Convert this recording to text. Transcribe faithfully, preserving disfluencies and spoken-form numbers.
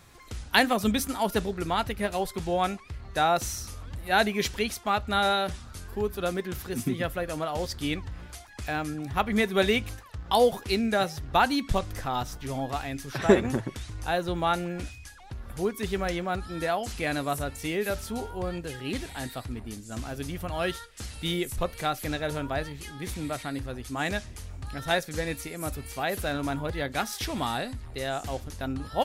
einfach so ein bisschen aus der Problematik herausgeboren, dass ja die Gesprächspartner kurz- oder mittelfristig ja vielleicht auch mal ausgehen. Ähm, habe ich mir jetzt überlegt, auch in das Buddy-Podcast-Genre einzusteigen. Also man holt sich immer jemanden, der auch gerne was erzählt dazu und redet einfach mit ihm zusammen. Also die von euch, die Podcast generell hören, weiß ich, wissen wahrscheinlich, was ich meine. Das heißt, wir werden jetzt hier immer zu zweit sein und mein heutiger Gast schon mal, der auch dann